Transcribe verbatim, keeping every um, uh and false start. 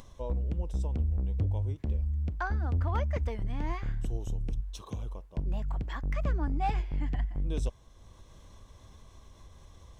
あの表参道の猫カフェ行ったよ。ああ、可愛かったよね。そうそう、めっちゃ可愛かった。猫ばっかだもんね。でさ